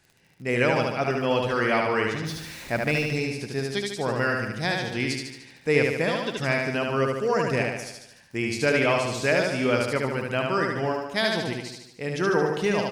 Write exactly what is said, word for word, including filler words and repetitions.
NATO and other military operations have maintained statistics for American casualties. They have failed to track the number of foreign deaths. The study also says the U S government number ignored casualties, injured or killed.